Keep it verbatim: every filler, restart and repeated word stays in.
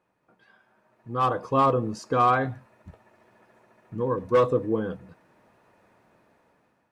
Not a cloud in the sky, nor a breath of wind.